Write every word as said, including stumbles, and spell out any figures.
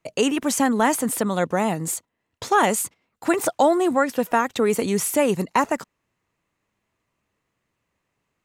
eighty percent less than similar brands. Plus, Quince only works with factories that use safe and ethical